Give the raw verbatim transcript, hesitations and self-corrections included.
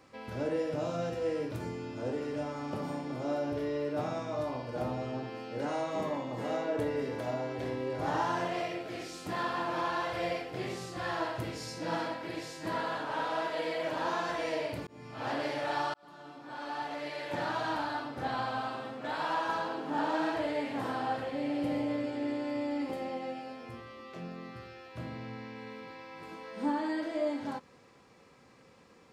Hare Hare, Hare Ram, Hare Ram, Ram Ram, Hare Hare, Hare Krishna, Hare Krishna, Krishna Krishna, Hare Hare, Hare Ram, Hare Ram, Ram Ram, Hare Hare. Hare Hare.